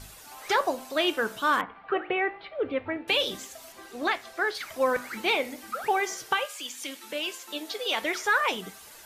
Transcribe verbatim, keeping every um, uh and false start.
Double flavor pot could bear two different base. Let's first pour, then pour spicy soup base into the other side.